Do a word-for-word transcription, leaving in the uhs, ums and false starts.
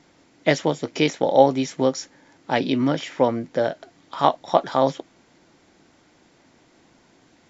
As was the case for all these works, I emerged from the hothouse